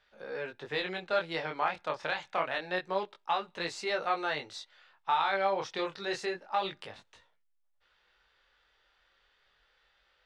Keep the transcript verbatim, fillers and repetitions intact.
eru til fyrirmyndar. Ég hef mætt á þrettán N eitt mót, aldrei séð annað eins. Aga og stjórnleysið algjört.